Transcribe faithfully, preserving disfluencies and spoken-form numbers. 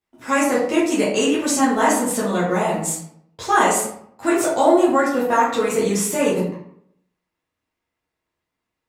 priced at fifty to eighty percent less than similar brands. Plus, Quince only works with factories that use safe and